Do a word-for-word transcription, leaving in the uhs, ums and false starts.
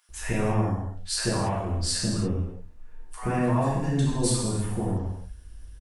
They are still often simple, for I have often been told so before.